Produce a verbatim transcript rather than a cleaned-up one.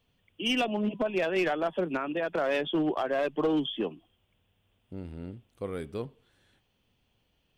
y la Municipalidad de Irala Fernández a través de su área de producción. Uh-huh, correcto.